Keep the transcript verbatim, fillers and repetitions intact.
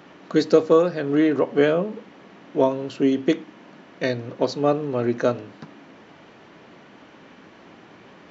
Christopher Henry Rothwell Wang Sui Pick and Osman Merican